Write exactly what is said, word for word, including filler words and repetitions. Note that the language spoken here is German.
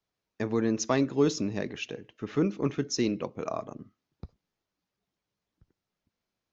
Er wurde in zwei Größen hergestellt, für fünf und für zehn Doppeladern.